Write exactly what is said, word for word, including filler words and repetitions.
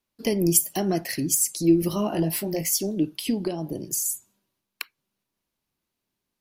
botaniste amatrice qui œuvra à la fondation de Kew Gardens.